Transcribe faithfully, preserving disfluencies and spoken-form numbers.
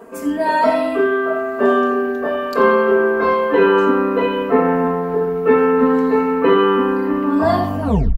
tonight. Left